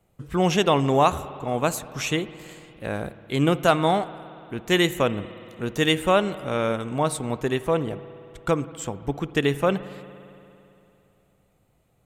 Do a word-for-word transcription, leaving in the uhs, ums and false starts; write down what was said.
plonger dans le noir quand on va se coucher, euh, et notamment le téléphone. Le téléphone, euh, moi sur mon téléphone, il y a, comme sur beaucoup de téléphones,